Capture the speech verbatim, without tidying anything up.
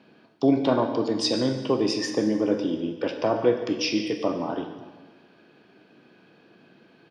Puntano al potenziamento dei sistemi operativi per tablet, P C e palmari.